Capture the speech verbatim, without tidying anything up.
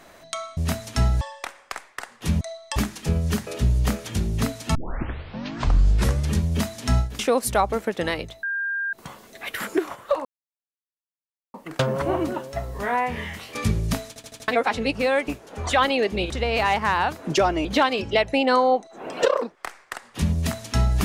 Showstopper for tonight. I don't know. Right. On your fashion week here, Johnny with me. Today I have Johnny. Johnny, let me know